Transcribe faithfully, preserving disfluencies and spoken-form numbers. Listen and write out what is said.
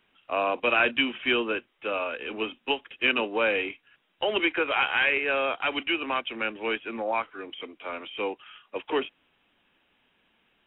Uh, but I do feel that uh, it was booked in a way, only because I I, uh, I would do the Macho Man voice in the locker room sometimes. So, of course,